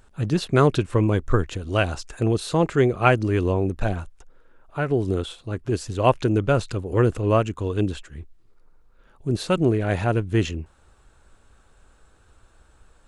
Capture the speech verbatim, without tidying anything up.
I dismounted from my perch at last, and was sauntering idly along the path. Idleness like this is often the best of ornithological industry. When suddenly I had a vision.